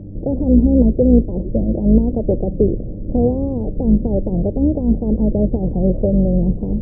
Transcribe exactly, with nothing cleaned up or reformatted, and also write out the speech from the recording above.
ก็ทำให้มักจะมีปากเสียงกันมากกว่าปกติเพราะว่าต่างฝ่ายต่างก็ต้องการความเอาใจใส่ของอีกคนนึงนะคะ